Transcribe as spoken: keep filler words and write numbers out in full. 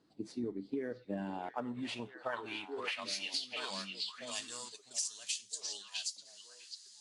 You can see over here that I'm using currently PowerShell C S four, and I know that the selection tool has